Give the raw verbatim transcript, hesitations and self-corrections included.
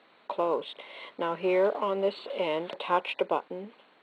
closed. Now here on this end, attached a button